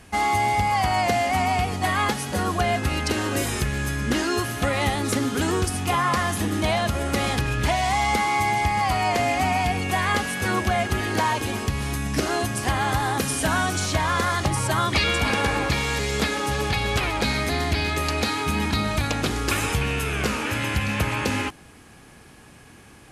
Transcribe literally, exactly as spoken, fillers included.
Hey, that's the way we do it. New friends and blue skies that never end. Hey, that's the way we like it. Good times, sunshine and summertime.